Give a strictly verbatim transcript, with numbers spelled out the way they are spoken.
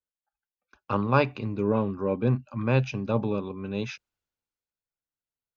Unlike in the round robin, a match in double elimination.